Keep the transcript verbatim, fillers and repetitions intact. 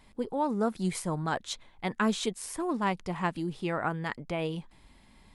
We all love you so much, and I should so like to have you here on that day."